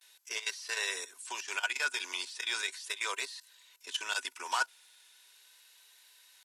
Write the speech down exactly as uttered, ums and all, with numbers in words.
Es eh, funcionaria del Ministerio de Exteriores, es una diplomática.